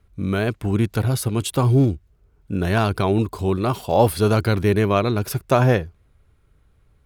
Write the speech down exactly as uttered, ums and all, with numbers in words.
میں پوری طرح سمجھتا ہوں! نیا اکاؤنٹ کھولنا خوف زدہ کر دینے والا لگ سکتا ہے۔